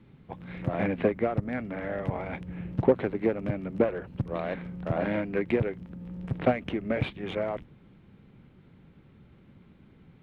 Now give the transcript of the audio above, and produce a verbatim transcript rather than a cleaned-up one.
Right. And if they got them in there, why, the quicker they get them in, the better. Right. Right. And to get a thank you messages out